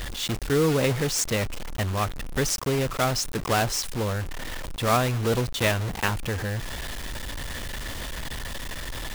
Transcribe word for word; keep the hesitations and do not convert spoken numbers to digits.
She threw away her stick and walked briskly across the glass floor, drawing little Jem after her.